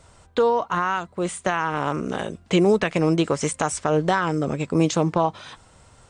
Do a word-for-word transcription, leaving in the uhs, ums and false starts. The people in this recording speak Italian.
a questa tenuta che non dico si sta sfaldando, ma che comincia un po'